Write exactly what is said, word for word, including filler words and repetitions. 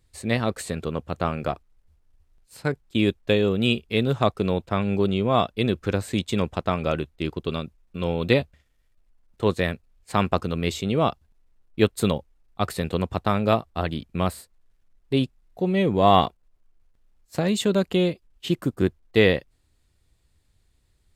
ですね、アクセントのパターンが。さっき言ったように N 拍の単語には N プラスいちのパターンがあるっていうことなので、当然さん拍の名詞にはよっつのアクセントのパターンがあります。で、いっこめは最初だけ低くって